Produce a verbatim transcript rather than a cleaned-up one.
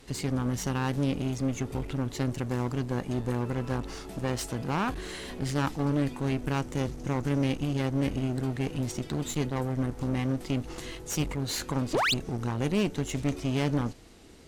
profesionalne saradnje između Kulturnog centra Beograda i Beograda dvesta dva. Za one koji prate programe i jedne i druge institucije dovoljno je pomenuti ciklus Koncerti u galeriji. To će biti jedna od